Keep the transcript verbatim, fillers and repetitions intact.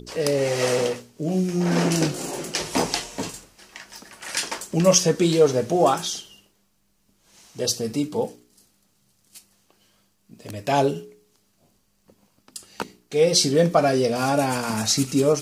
eh, un, unos cepillos de púas de este tipo, de metal, que sirven para llegar a sitios